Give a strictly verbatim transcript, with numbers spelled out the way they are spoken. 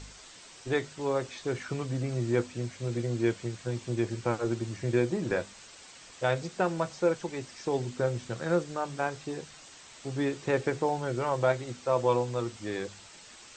direkt olarak işte şunu birinci yapayım, şunu birinci yapayım, şunu ikinci yapayım tarzı bir düşünce değil de yani cidden maçlara çok etkisi olduklarını düşünüyorum. En azından belki bu bir T F F olmayabilir ama belki iddia baronları diye